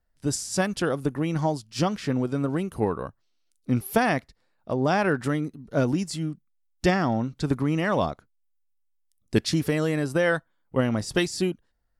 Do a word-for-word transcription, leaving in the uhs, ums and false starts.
the center of the Green Halls junction within the ring corridor. In fact, a ladder drain, uh, leads you down to the green airlock. The chief alien is there, wearing my spacesuit,